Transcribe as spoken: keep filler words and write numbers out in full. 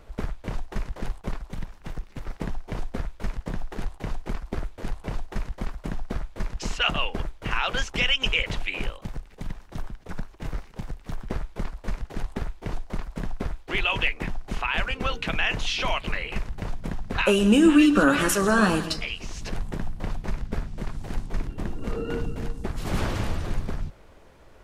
So, how does getting hit feel? Reloading. Firing will commence shortly. A new Reaper has arrived.